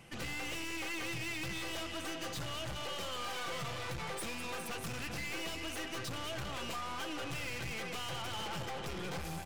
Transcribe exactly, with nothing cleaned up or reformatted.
अब जिद छोड़ो, सुनो ससुर जी अब जिद छोड़ो, मान मेरी बात।